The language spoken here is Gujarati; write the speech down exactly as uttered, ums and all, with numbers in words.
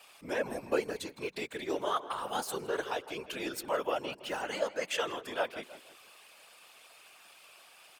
મેં મુંબઈ નજીકની ટેકરીઓમાં આવા સુંદર હાઇકિંગ ટ્રેલ્સ મળવાની ક્યારેય અપેક્ષા નહોતી રાખી.